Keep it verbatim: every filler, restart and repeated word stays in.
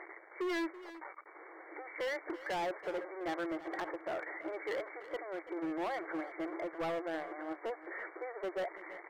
Cheers! Be sure to subscribe so that you never miss an episode. And if you're interested in receiving more information as well as our analysis, please visit